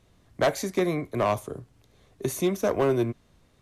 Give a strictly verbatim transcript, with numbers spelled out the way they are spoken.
Max is getting an offer. It seems that one of the